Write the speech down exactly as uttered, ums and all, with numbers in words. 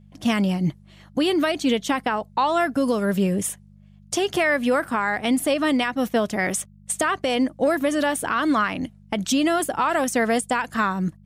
Canyon. We invite you to check out all our Google reviews. Take care of your car and save on Napa filters. Stop in or visit us online at genos auto service dot com.